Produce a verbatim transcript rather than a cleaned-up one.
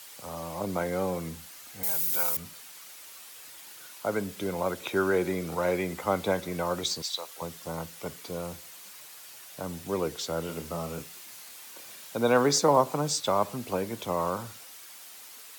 uh, on my own, and um, I've been doing a lot of curating, writing, contacting artists and stuff like that, but uh, I'm really excited about it. And then every so often I stop and play guitar.